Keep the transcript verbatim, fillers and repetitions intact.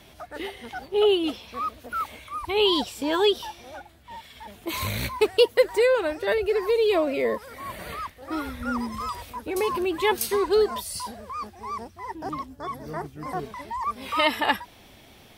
Hey, hey, silly. What are you doing? I'm trying to get a video here. You're making me jump through hoops.